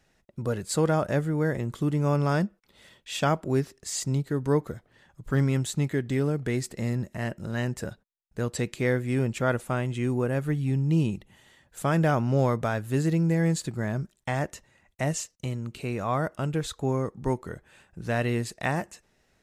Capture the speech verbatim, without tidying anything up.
but it's sold out everywhere, including online. Shop with Sneaker Broker, a premium sneaker dealer based in Atlanta. They'll take care of you and try to find you whatever you need. Find out more by visiting their Instagram at S N K R underscore broker. That is at